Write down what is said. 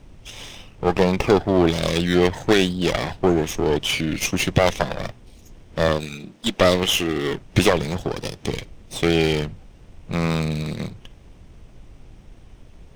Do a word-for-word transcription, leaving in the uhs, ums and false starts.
我跟客户来约会议啊，或者说去出去拜访啊，嗯，一般是比较灵活的，对，所以，嗯。